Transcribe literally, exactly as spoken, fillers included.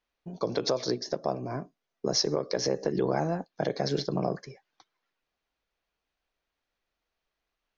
Com tots els rics de Palmar, la seva caseta llogada per a casos de malaltia.